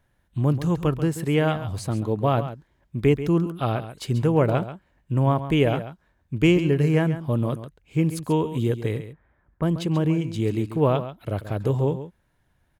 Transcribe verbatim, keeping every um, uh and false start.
ᱢᱚᱫᱽᱫᱷᱚᱯᱨᱚᱫᱮᱥ ᱨᱮᱭᱟᱜ ᱦᱳᱥᱟᱝᱜᱚᱵᱟᱫ, ᱵᱮᱛᱩᱞ ᱟᱨ ᱪᱷᱤᱱᱫᱳᱭᱟᱲᱟ ᱱᱚᱣᱟ ᱯᱮᱭᱟ ᱵᱮᱼᱞᱟᱹᱲᱦᱟᱹᱭᱟᱱ ᱦᱚᱱᱚᱛ ᱦᱤᱸᱥ ᱠᱚ ᱤᱭᱟᱹᱛᱮ ᱯᱟᱸᱪᱢᱟᱨᱤ ᱡᱤᱭᱟᱹᱞᱤ ᱠᱚᱣᱟᱜ ᱨᱟᱠᱷᱟ ᱫᱚᱦᱚ